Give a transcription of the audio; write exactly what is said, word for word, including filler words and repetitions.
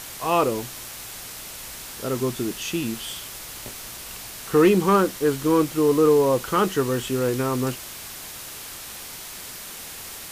auto. That'll go to the Chiefs. Kareem Hunt is going through a little uh, controversy right now. I'm not